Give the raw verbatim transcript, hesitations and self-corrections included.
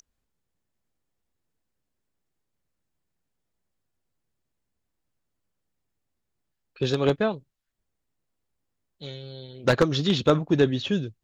Que j'aimerais perdre? Hum, bah comme j'ai dit, j'ai pas beaucoup d'habitude.